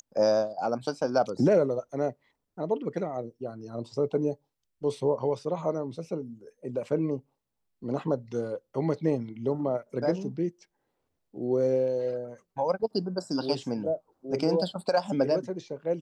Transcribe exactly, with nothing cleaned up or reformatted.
آه على مسلسل لا بس لا لا لا انا انا برضو بتكلم عن يعني على مسلسلات تانية. بص هو هو الصراحه انا المسلسل اللي قفلني من احمد آه، هما اتنين اللي هما رجاله فاهم. البيت و هو رجعت البيت بس اللي خايش وس- منه، لا لكن واللي انت هو شفت رايح الواد المدام. سيد الشغال